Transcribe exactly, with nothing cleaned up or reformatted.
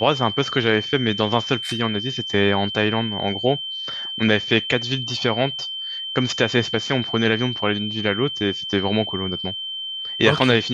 Pour moi, c'est un peu ce que j'avais fait, mais dans un seul pays en Asie, c'était en Thaïlande. En gros, on avait fait quatre villes différentes. Comme c'était assez espacé, on prenait l'avion pour aller d'une ville à l'autre et c'était vraiment cool, honnêtement. Et après, on Ok. avait fini